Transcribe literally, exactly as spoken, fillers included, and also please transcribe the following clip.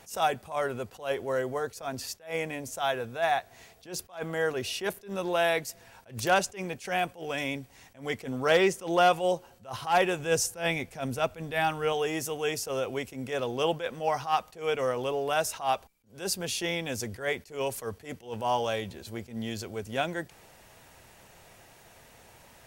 side part of the plate where he works on staying inside of that just by merely shifting the legs, adjusting the trampoline, and we can raise the level, the height of this thing. It comes up and down real easily so that we can get a little bit more hop to it or a little less hop. This machine is a great tool for people of all ages. We can use it with younger